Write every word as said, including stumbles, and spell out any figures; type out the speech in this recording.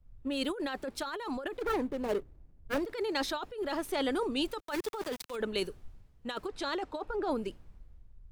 మీరు నాతో చాలా మొరటుగా ఉంటున్నారు, అందుకని నా షాపింగ్ రహస్యాలను మీతో పంచుకోదలుచుకోవడం లేదు. నాకు చాలా కోపంగా ఉంది.